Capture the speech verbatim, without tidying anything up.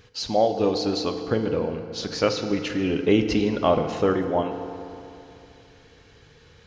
Small doses of primidone successfully treated eighteen out of thirty-one